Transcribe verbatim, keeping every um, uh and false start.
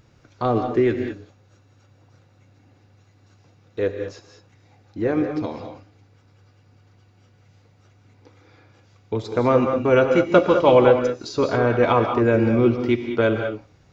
alltid ett jämnt tal. Och ska man börja titta på talet så är det alltid en multipel